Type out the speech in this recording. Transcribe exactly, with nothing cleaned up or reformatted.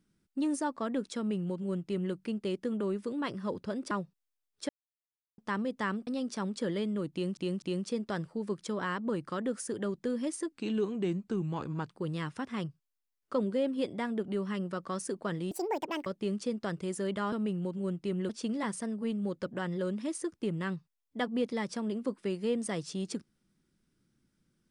Nhưng do có được cho mình một nguồn tiềm lực kinh tế tương đối vững mạnh hậu thuẫn trong tám mươi tám nhanh chóng trở lên nổi tiếng tiếng tiếng trên toàn khu vực châu Á bởi có được sự đầu tư hết sức kỹ lưỡng đến từ mọi mặt của nhà phát hành. Cổng game hiện đang được điều hành và có sự quản lý chính bởi tập đoàn có tiếng trên toàn thế giới đó cho mình một nguồn tiềm lực chính là Sunwin, một tập đoàn lớn hết sức tiềm năng, đặc biệt là trong lĩnh vực về game giải trí trực